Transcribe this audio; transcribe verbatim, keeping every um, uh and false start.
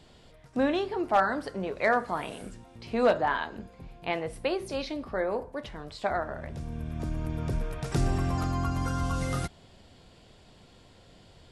Mooney confirms new airplanes, two of them, and the space station crew returns to Earth.